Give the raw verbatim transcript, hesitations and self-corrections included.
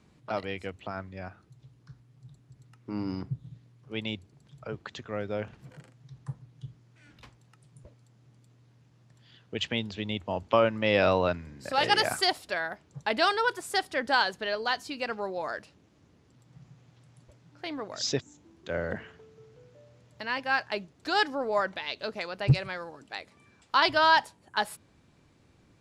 That'd be a good plan, yeah. Hmm. We need oak to grow though. Which means we need more bone meal and... So I got yeah. a sifter. I don't know what the sifter does, but it lets you get a reward. Claim reward. Sifter. And I got a good reward bag. Okay, what'd I get in my reward bag? I got a